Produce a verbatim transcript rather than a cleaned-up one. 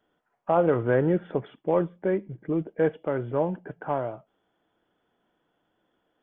Other venues of Sports Day include Esperzone Katara.